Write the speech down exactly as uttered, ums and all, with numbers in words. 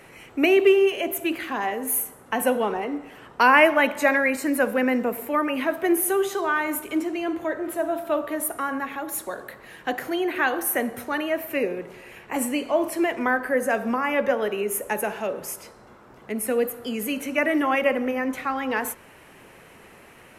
Maybe it's because, as a woman, I, like generations of women before me, have been socialized into the importance of a focus on the housework, a clean house and plenty of food, as the ultimate markers of my abilities as a host. And so it's easy to get annoyed at a man telling us